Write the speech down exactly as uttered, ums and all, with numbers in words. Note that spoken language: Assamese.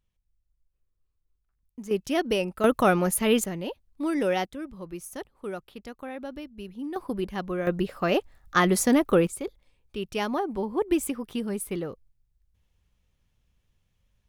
যেতিয়া বেংকৰ কৰ্মচাৰীজনে মোৰ ল'ৰাটোৰ ভৱিষ্যত সুৰক্ষিত কৰাৰ বাবে বিভিন্ন সুবিধাবোৰৰ বিষয়ে আলোচনা কৰিছিল তেতিয়া মই বহুত বেছি সুখী হৈছিলোঁ।